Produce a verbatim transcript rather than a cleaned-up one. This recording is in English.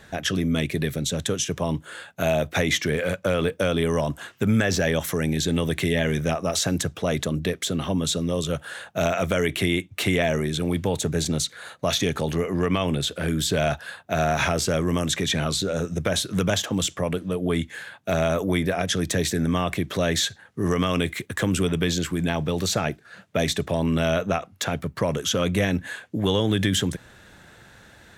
actually make a difference. I touched upon uh, pastry early, earlier on. The meze offering is another key area. That that centre plate on dips and hummus, and those are, uh, are very key key areas. And we bought a business last year called Ramona's, who's uh, uh, has uh, Ramona's Kitchen has uh, the best the best hummus product that we uh, we'd actually tasted in the marketplace. Ramona comes with a business. We now build a site based upon uh, that type of product. So again, we'll only do something